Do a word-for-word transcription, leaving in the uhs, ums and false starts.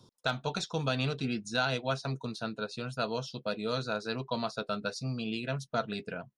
Tampoc és convenient utilitzar aigües amb concentracions de bos superiors a zero coma setanta-cinc mil·ligrams per litre.